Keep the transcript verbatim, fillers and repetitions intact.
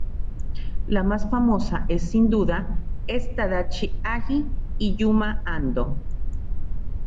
La más famosa es sin duda es Tadashi Agi y Yuma Ando.